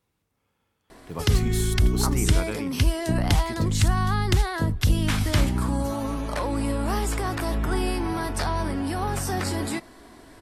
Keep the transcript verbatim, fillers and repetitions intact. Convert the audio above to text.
Det var tyst och stilla där inne. Mycket tyst.